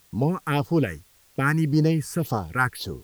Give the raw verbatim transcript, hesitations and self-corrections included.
म आफूलाई पानीबिनै सफा राख्छु।